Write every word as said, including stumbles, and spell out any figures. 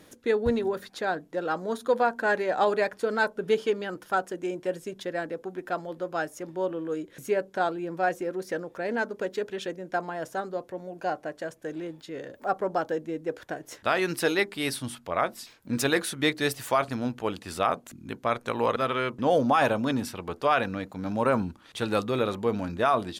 Pe unii oficiali de la Moscova care au reacționat vehement față de interzicerea în Republica Moldova simbolului Z al invaziei Rusia în Ucraina, după ce președinta Maia Sandu a promulgat această lege aprobată de deputați. Da, eu înțeleg că ei sunt supărați, înțeleg că subiectul este foarte mult politizat de partea lor, dar nouă mai rămâne sărbătoare, noi comemorăm cel de-al doilea război mondial, deci